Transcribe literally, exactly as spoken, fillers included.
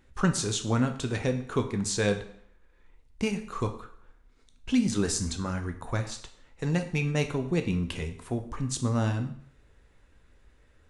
Princess went up to the head cook and said, "Dear cook, please listen to my request and let me make a wedding cake for Prince Milan."